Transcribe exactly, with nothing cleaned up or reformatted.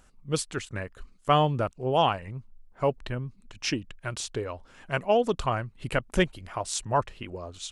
Mister Snake found that lying helped him to cheat and steal, and all the time he kept thinking how smart he was.